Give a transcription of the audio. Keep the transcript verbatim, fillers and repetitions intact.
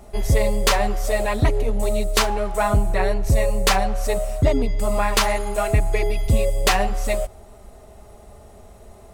Dancing, dancing, I like it when you turn around, dancing, dancing. Let me put my hand on it, baby, keep dancing.